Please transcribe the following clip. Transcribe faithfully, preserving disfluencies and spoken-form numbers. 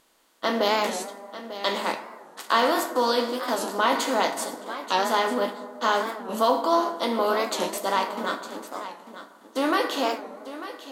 embarrassed, and hurt. I was bullied because of my Tourette syndrome, as I would have vocal and motor tics that I could not control. Through my care,